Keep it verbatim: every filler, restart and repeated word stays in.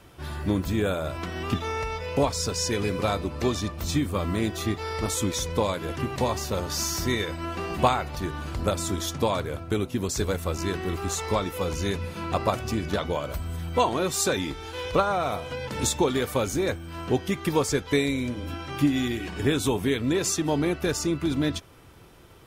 Num dia que possa ser lembrado positivamente na sua história, que possa ser parte da sua história, pelo que você vai fazer, pelo que escolhe fazer a partir de agora. Bom, é isso aí. Para escolher fazer, o que, que você tem que resolver nesse momento é simplesmente